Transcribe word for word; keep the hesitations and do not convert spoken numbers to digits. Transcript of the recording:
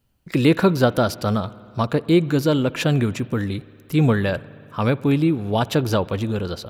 एक लेखक जाता आसतना म्हाका एक गजाल लक्षांत घेवची पडली, ती म्हणल्यार, हांवें पयलीं वाचक जावपाची गरज आसा.